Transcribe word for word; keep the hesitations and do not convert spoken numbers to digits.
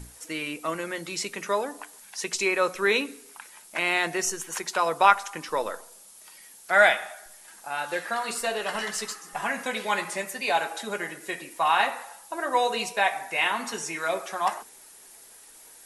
It's the Onumen D C controller, sixty-eight oh three, and this is the six dollar boxed controller. All right, uh, they're currently set at one thirty-one intensity out of two hundred fifty-five. I'm going to roll these back down to zero, turn off